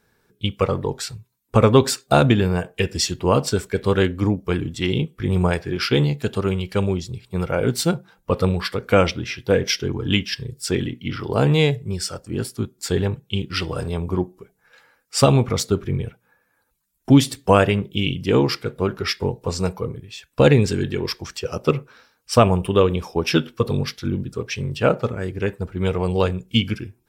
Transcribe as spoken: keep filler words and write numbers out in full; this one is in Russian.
и парадоксом. Парадокс Абелина – это ситуация, в которой группа людей принимает решения, которые никому из них не нравятся, потому что каждый считает, что его личные цели и желания не соответствуют целям и желаниям группы. Самый простой пример. Пусть парень и девушка только что познакомились. Парень зовет девушку в театр, сам он туда не хочет, потому что любит вообще не театр, а играть, например, в онлайн-игры.